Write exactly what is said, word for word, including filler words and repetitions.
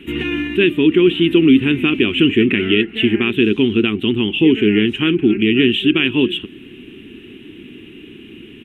在佛州西棕榈滩发表胜选感言，七十八岁的共和党总统候选人川普连任失败后